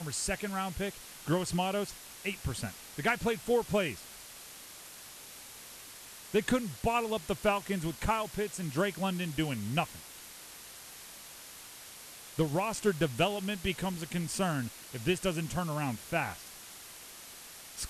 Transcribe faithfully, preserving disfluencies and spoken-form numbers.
former second round pick, Gross Matos, eight percent. The guy played four plays. They couldn't bottle up the Falcons with Kyle Pitts and Drake London doing nothing. The roster development becomes a concern if this doesn't turn around fast.